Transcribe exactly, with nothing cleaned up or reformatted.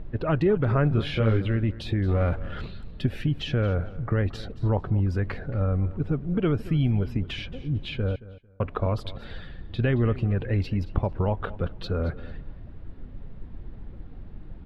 The idea behind this show is really to uh, to feature great rock music um, with a bit of a theme with each each uh, podcast. Today we're looking at eighties pop rock, but uh,